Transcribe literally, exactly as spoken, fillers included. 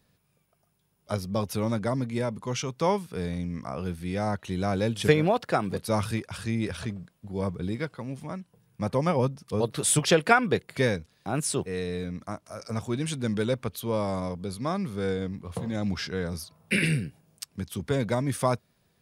אז ברצלונה גם מגיעה בכושר טוב, עם הרביעייה, כלילה, הלל, ועם עוד קאמבק. קבוצה הכי, הכי, הכי גרועה בליגה, כמובן. מה אתה אומר? עוד? עוד, עוד סוג של קאמבק. כן. אנסו. אנחנו יודעים שדמבלה פצוע הרבה זמן, ורפיניה היה מושעה, אז מצופה גם מפת